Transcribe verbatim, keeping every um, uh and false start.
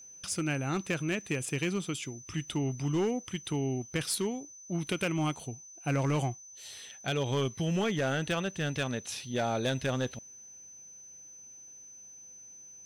personnel à Internet et à ses réseaux sociaux? Plutôt boulot, plutôt perso ou totalement accro? Alors Laurent. Alors euh, pour moi, il y a Internet et Internet. Il y a l'Internet